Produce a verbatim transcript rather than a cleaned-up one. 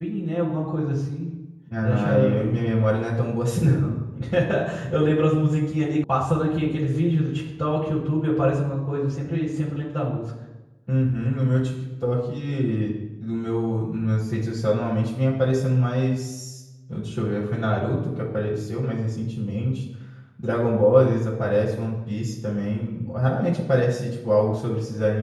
Vini, né? Alguma coisa assim. Ah, não, Deixa aí eu minha ver. memória não é tão boa assim, não. Eu lembro as musiquinhas ali, passando aqui aqueles vídeos do TikTok, YouTube, aparece alguma coisa, eu sempre, sempre lembro da música. Uhum, no meu TikTok, no meu, no meu rede social, normalmente vem aparecendo mais. Deixa eu ver, foi Naruto que apareceu mais recentemente. Dragon Ball às vezes aparece, One Piece também. Raramente aparece tipo algo sobre esses animes